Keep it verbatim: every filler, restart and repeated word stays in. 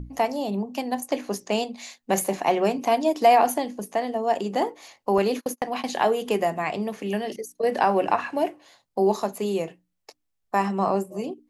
تانية، يعني ممكن نفس الفستان بس في ألوان تانية تلاقي أصلا الفستان اللي هو ايه ده، هو ليه الفستان وحش قوي كده مع انه في اللون الأسود أو الأحمر هو خطير. فاهمة قصدي؟